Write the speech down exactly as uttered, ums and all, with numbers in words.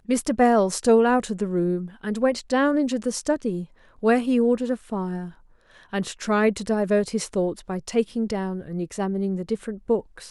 Mister Bell stole out of the room and went down into the study, where he ordered a fire, and tried to divert his thoughts by taking down and examining the different books